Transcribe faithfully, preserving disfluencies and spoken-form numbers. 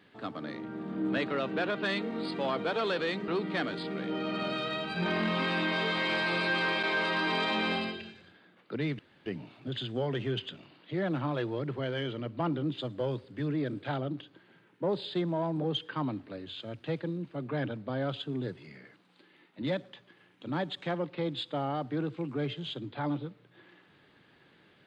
Company, maker of better things for better living through chemistry. Good evening. This is Walter Houston. Here in Hollywood, where there's an abundance of both beauty and talent, both seem almost commonplace, are taken for granted by us who live here. And yet, tonight's cavalcade star, beautiful, gracious, and talented,